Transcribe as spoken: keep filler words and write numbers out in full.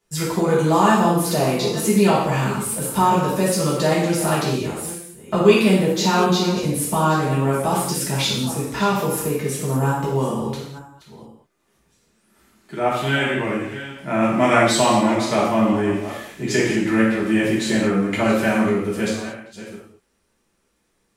It was recorded live on stage at the Sydney Opera House as part of the Festival of Dangerous Ideas, a weekend of challenging, inspiring and robust discussions with powerful speakers from around the world. Good afternoon, everybody. Uh, my name is Simon Longstaff. I'm the Executive Director of the Ethics Centre and the co-founder of the festival.